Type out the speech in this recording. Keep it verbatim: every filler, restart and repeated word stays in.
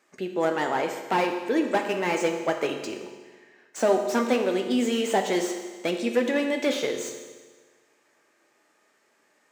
people in my life by really recognizing what they do. So something really easy, such as, thank you for doing the dishes.